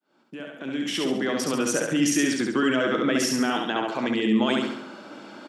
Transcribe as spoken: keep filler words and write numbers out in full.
Yeah, and Luke Shaw will be on some of the set pieces with Bruno, but Mason Mount now coming in. Mike,